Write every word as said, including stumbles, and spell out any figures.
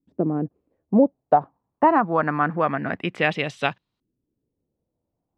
Mutta tänä vuonna mä oon huomannut, että itse asiassa